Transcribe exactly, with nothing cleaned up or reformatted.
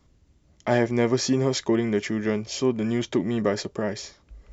I have never seen her scolding the children so the news took me by surprise